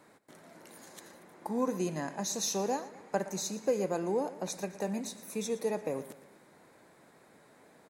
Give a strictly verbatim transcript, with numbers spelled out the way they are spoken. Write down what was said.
Coordina, assessora, participa i avalua els tractaments fisioterapèutics.